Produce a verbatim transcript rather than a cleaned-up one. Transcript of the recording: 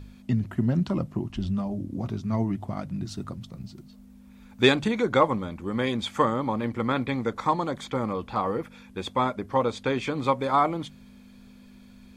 incremental approach is now what is now required in these circumstances. The Antigua government remains firm on implementing the common external tariff despite the protestations of the island's